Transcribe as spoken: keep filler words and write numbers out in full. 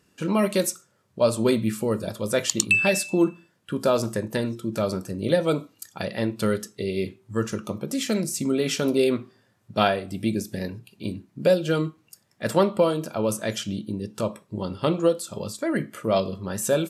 markets was way before that. It was actually in high school, two thousand ten, two thousand eleven. I entered a virtual competition simulation game by the biggest bank in Belgium. At one point, I was actually in the top one hundred, so I was very proud of myself.